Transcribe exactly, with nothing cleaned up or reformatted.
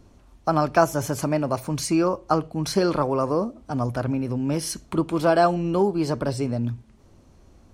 En el cas de cessament o defunció, el Consell Regulador, en el termini d'un mes, proposarà un nou vicepresident.